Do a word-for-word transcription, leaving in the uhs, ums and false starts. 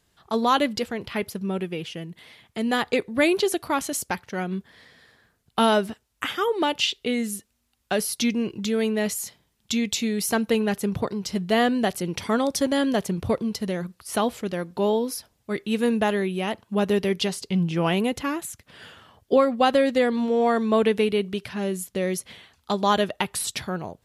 a lot of different types of motivation, and that it ranges across a spectrum of how much is a student doing this due to something that's important to them, that's internal to them, that's important to their self or their goals, or even better yet, whether they're just enjoying a task, or whether they're more motivated because there's a lot of external